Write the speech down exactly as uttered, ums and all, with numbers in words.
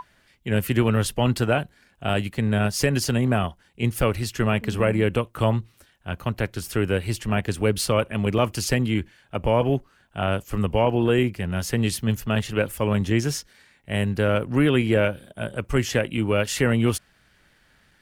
you know, if you do want to respond to that, uh, you can uh, send us an email, info at history makers radio dot com. Uh, contact us through the History Makers website, and we'd love to send you a Bible uh, from the Bible League and uh, send you some information about following Jesus, and uh, really uh, appreciate you uh, sharing your